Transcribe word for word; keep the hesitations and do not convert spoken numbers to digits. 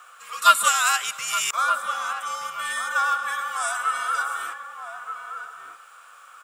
قصائدي